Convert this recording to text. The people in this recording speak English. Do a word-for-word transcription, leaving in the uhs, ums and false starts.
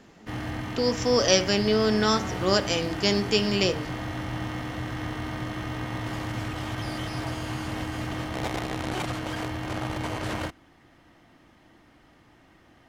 Tu Fu Avenue, North Road and Genting Lane.